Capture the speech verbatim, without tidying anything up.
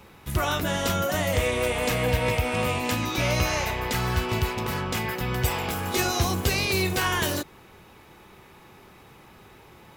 From L A, yeah. You'll be my